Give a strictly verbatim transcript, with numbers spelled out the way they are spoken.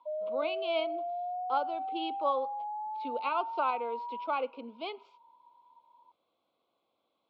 bring in other people to outsiders to try to convince